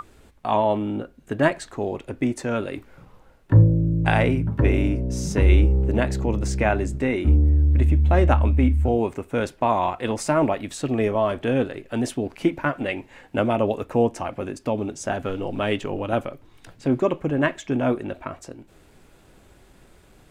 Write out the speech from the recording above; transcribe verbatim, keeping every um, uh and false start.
On the next chord, a beat early, A, B, C, the next chord of the scale is D, but if you play that on beat four of the first bar, it'll sound like you've suddenly arrived early, and this will keep happening no matter what the chord type, whether it's dominant seven or major or whatever. So we've got to put an extra note in the pattern.